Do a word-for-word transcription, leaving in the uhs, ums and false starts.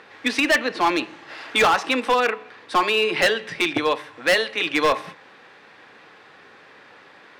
You see that with Swami. You ask him for Swami health, he'll give off. Wealth, he'll give off.